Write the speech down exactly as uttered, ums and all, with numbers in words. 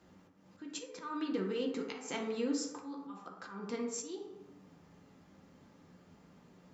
Could you tell me the way to S M U School of Accountancy?